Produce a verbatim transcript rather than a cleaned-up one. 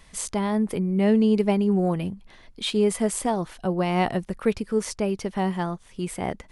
stands in no need of any warning. She is herself aware of the critical state of her health, he said.